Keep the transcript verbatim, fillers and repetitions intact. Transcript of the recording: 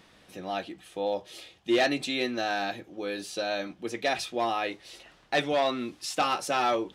Anything like it before. The energy in there was um, was I guess why everyone starts out